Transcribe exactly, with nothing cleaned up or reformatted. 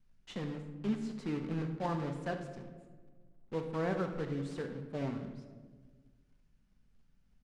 actions instituted in the formless substance will forever produce certain forms.